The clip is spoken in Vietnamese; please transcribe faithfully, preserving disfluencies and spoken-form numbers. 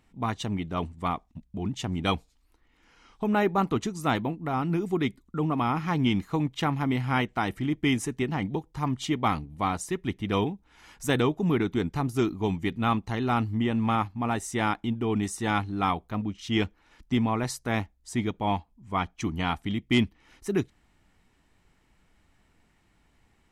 ba trăm nghìn đồng và bốn trăm nghìn đồng. Hôm nay, Ban tổ chức giải bóng đá nữ vô địch Đông Nam Á hai không hai hai tại Philippines sẽ tiến hành bốc thăm chia bảng và xếp lịch thi đấu. Giải đấu có mười đội tuyển tham dự gồm Việt Nam, Thái Lan, Myanmar, Malaysia, Indonesia, Lào, Campuchia, Timor-Leste, Singapore và chủ nhà Philippines sẽ được